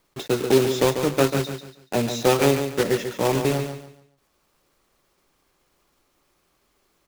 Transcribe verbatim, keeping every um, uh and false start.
its own soccer business in Surrey, British Columbia.